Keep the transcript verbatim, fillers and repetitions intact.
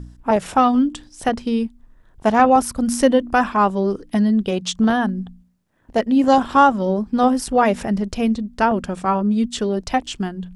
"I found," said he, "that I was considered by Harville an engaged man, that neither Harville nor his wife entertained a doubt of our mutual attachment,